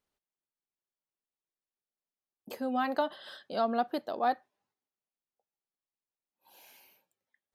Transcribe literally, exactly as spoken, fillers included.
คือว่านก็ยอมรับผิดแต่ว่า